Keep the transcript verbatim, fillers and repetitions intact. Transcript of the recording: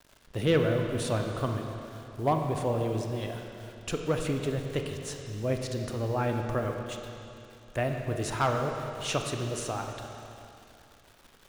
The hero, who saw him coming, long before he was near, took refuge in a thicket and waited until the lion approached. Then, with his arrow, he shot him in the side.